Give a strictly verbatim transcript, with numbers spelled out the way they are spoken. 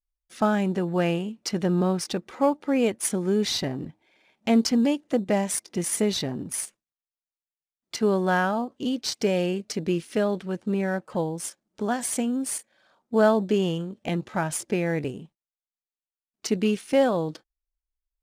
find the way to the most appropriate solution and to make the best decisions. To allow each day to be filled with miracles, blessings, well-being, and prosperity. To be filled